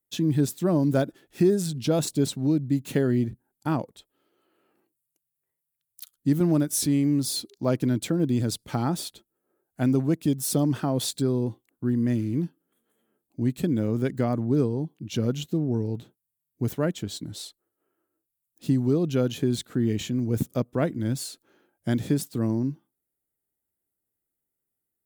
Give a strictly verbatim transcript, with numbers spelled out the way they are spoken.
his throne, that his justice would be carried out. Even when it seems like an eternity has passed and the wicked somehow still remain, we can know that God will judge the world with righteousness. He will judge his creation with uprightness, and his throne